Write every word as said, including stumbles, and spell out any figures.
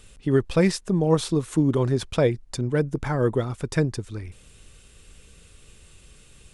He replaced the morsel of food on his plate and read the paragraph attentively.